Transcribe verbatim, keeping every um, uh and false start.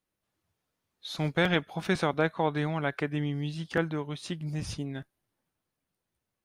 Son père est professeur d'accordéon à l'Académie musicale de Russie Gnessine.